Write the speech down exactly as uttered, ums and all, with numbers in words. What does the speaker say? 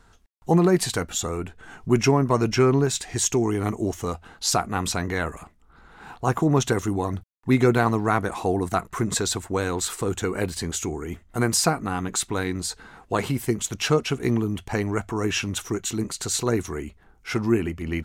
On the latest episode, we're joined by the journalist, historian and author Satnam Sanghera. Like almost everyone, we go down the rabbit hole of that Princess of Wales photo editing story, and then Satnam explains why he thinks the Church of England paying reparations for its links to slavery should really be legal.